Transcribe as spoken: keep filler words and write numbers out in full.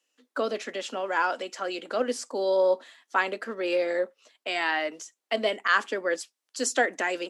go the traditional route. They tell you to go to school, find a career, and and then afterwards just start diving